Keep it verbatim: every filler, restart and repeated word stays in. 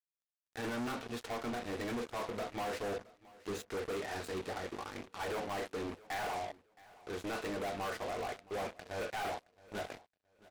And I'm not just talking about anything, I'm just talking about Marshall just strictly as a guideline. I don't like them at all. There's nothing about Marshall I like, what, uh, at all. Nothing.